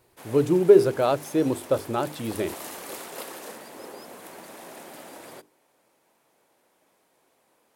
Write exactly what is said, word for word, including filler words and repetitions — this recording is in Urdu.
وجوب زکوٰۃ سے مستثنیٰ چیزیں۔